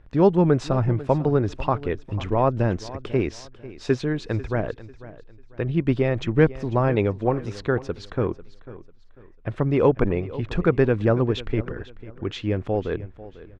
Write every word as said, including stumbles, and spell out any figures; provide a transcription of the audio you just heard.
The old woman saw him fumble in his pocket and draw thence a case, scissors, and thread. Then he began to rip the lining of one of the skirts of his coat, and from the opening he took a bit of yellowish paper, which he unfolded.